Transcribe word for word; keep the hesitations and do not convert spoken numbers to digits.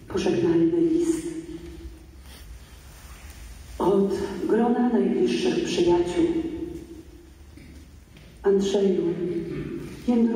Pożegnalny list. Od grona najbliższych przyjaciół. Andrzeju,